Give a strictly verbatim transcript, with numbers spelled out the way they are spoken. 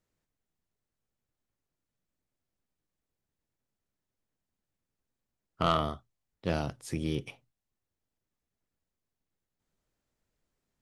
ああ。じゃあ次。